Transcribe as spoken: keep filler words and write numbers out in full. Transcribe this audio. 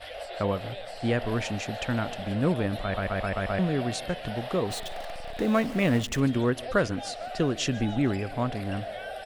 However, the apparition should turn out to be no vampire, only a respectable ghost. They might manage to endure its presence, till it should be weary of haunting them.